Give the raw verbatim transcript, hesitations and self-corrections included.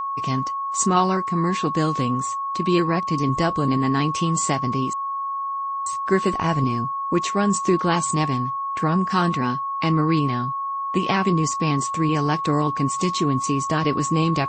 significant, smaller commercial buildings, to be erected in Dublin in the nineteen seventies. Griffith Avenue, which runs through Glasnevin, Drumcondra, and Marino. The avenue spans three electoral constituencies. It was named after